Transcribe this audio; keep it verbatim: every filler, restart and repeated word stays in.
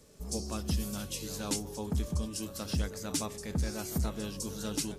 Chłopaczyna ci zaufał, ty wkąd rzucasz jak zabawkę, teraz stawiasz go w zarzut.